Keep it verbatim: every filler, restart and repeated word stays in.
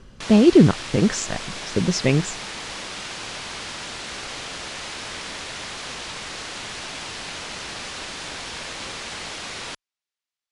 "They do not think so," said the Sphinx.